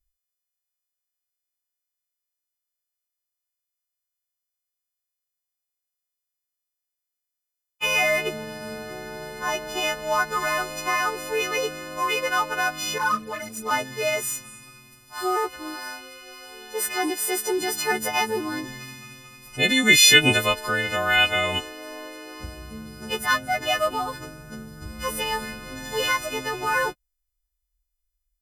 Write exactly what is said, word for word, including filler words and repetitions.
I can't walk around town freely, or even open up shop when it's like this. Horrible. This kind of system just hurts everyone. Maybe we shouldn't have upgraded our at-home. It's unforgivable. Haseo, we have to get the world